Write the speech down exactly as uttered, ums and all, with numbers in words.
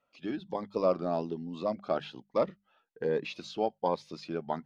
döviz bankalardan aldığımız zam karşılıklar e, işte swap vasıtasıyla bank